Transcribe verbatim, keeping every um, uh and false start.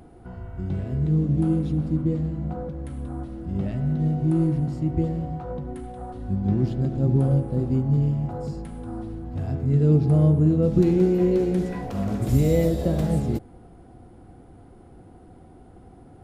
Я не увижу тебя, я ненавижу себя. Нужно кого-то винить, как не должно было быть, а где-то